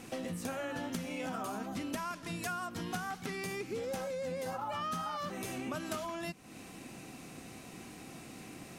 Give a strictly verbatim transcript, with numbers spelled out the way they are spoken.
It's turning me on. You knock me off my feet. My lonely